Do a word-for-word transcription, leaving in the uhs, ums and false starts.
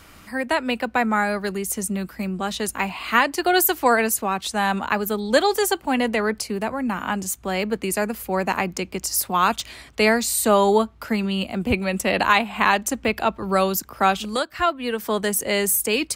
Heard that Makeup by Mario released his new cream blushes. I had to go to Sephora to swatch them. I was a little disappointed there were two that were not on display, but these are the four that I did get to swatch. They are so creamy and pigmented. I had to pick up Rose Crush. Look how beautiful this is. Stay tuned.